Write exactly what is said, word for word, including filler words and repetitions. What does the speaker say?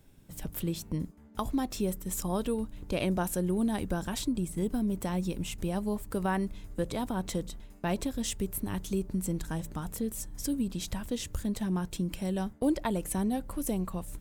verpflichten. Auch Matías de Sordo, der in Barcelona überraschend die Silbermedaille im Speerwurf gewann, wird erwartet. Weitere Spitzenathleten sind Ralf Bartels sowie die Staffelsprinter Martin Keller und Alexander Kosenkov.